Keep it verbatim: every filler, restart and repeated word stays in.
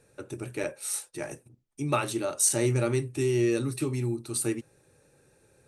Ante perché, ceh, immagina, sei veramente all'ultimo minuto, stai vi